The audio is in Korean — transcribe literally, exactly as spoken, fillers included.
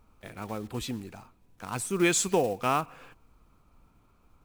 라고 하는 도시입니다. 그러니까 아수르의 수도가